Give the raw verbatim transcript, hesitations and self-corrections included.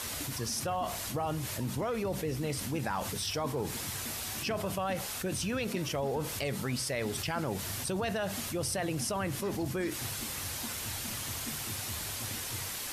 to start, run, and grow your business without the struggle. Shopify puts you in control of every sales channel. So whether you're selling signed football boots,